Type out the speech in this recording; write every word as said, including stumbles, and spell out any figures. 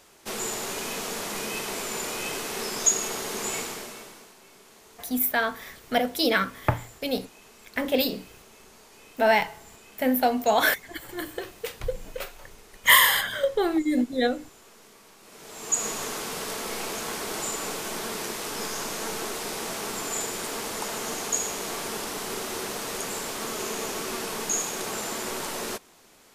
Chista marocchina, quindi anche lì, vabbè, pensa un po'. Oh mio Dio.